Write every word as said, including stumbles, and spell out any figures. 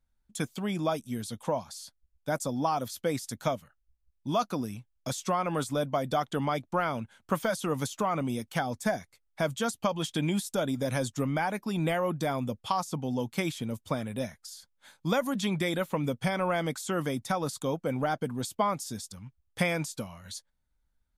to three light-years across. That's a lot of space to cover. Luckily, astronomers led by Doctor Mike Brown, professor of astronomy at Caltech, have just published a new study that has dramatically narrowed down the possible location of Planet X. Leveraging data from the Panoramic Survey Telescope and Rapid Response System, PanSTARRS,